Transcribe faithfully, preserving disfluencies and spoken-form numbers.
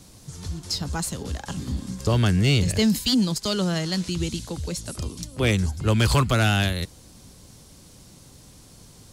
Ya para asegurar, ¿no? De todas maneras. Estén finos todos los de adelante, Iberico cuesta todo. Bueno, lo mejor para